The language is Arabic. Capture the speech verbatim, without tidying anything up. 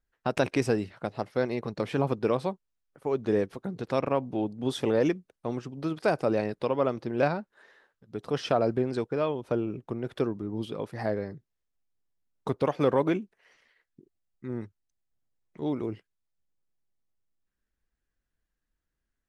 حتى الكيسة دي كانت حرفيا ايه، كنت بشيلها في الدراسة فوق الدولاب، فكانت تطرب وتبوظ في الغالب، او مش بتبوظ، بتعطل يعني، الترابة لما تملاها بتخش على البنز وكده، فالكونكتور بيبوظ او في حاجة يعني. كنت اروح للراجل. امم قول قول.